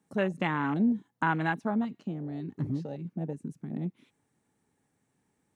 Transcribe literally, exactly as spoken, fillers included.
closed down. Um, and that's where I met Cameron, actually, mm-hmm. my business partner.